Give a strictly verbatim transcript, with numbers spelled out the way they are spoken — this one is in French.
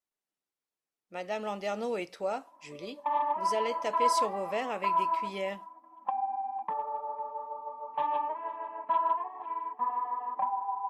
Madame Landernau et toi, Julie, vous allez taper sur vos verres avec des cuillères.